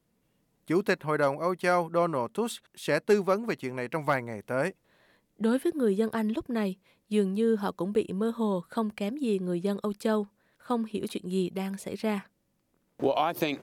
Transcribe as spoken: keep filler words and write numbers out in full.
Chủ tịch Hội đồng Âu Châu Donald Tusk sẽ tư vấn về chuyện này trong vài ngày tới. Đối với người dân Anh lúc này, dường như họ cũng bị mơ hồ không kém gì người dân Âu Châu, không hiểu chuyện gì đang xảy ra.